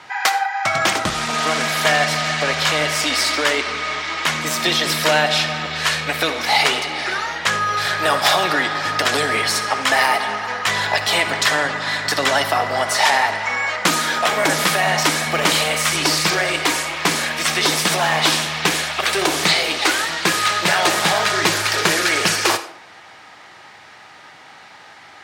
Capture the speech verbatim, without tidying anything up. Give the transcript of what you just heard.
Running fast, but I can't see straight. These visions flash, and I'm filled with hate. Now I'm hungry, delirious, I'm mad. I can't return to the life I once had. I'm running fast, but I can't see straight. These visions flash, I'm filled with hate. Now I'm hungry, delirious.